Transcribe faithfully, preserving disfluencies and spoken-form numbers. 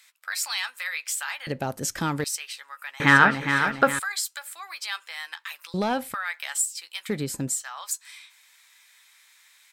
Personally, I'm very excited about this conversation we're going to have. have. But first, before we jump in, I'd love for our guests to introduce themselves.